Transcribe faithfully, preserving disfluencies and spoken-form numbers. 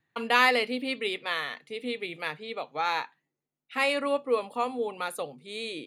จำได้เลยที่พี่บรีฟมา ที่พี่บรีฟมา พี่บอกว่า ให้รวบรวมข้อมูลมาส่งพี่